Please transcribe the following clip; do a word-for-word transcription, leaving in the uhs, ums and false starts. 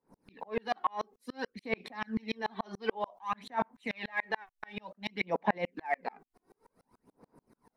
O yüzden altı şey kendiliğine hazır o ahşap şeylerden yok. Ne deniyor? Paletlerden.